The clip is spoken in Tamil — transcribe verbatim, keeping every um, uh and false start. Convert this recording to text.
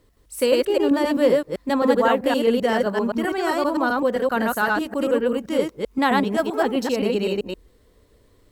செயற்கை நுண்ணறிவு நமது வாழ்க்கையை எளிதாகவும் திறமையாகவும் ஆக்குவதற்கான சாத்தியக்கூறுகள் குறித்து நான் மிகவும் மகிழ்ச்சி அடைகிறேன்.